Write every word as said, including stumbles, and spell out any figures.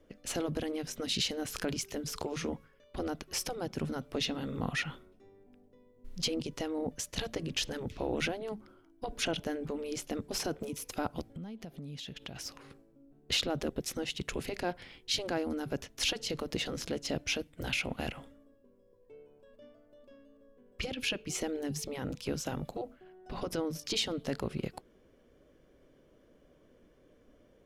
Salobreña wznosi się na skalistym wzgórzu ponad sto metrów nad poziomem morza. Dzięki temu strategicznemu położeniu obszar ten był miejscem osadnictwa od najdawniejszych czasów. Ślady obecności człowieka sięgają nawet trzeciego tysiąclecia przed naszą erą. Pierwsze pisemne wzmianki o zamku pochodzą z dziesiątego wieku.